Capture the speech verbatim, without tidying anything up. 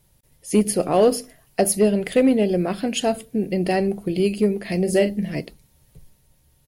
Sieht so aus, als wären kriminelle Machenschaften in deinem Kollegium keine Seltenheit.